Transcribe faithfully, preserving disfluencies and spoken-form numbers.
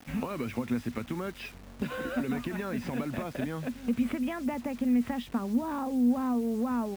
Ouais, bah je crois que là c'est pas too much. Le mec est bien, il s'emballe pas, c'est bien. Et puis c'est bien d'attaquer le message par waouh, waouh, waouh.